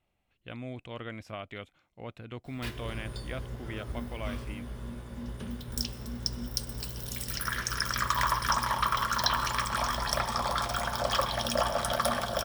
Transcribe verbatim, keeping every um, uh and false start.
ja muut organisaatiot ovat dokumentoineet jatkuvia pakolaisiin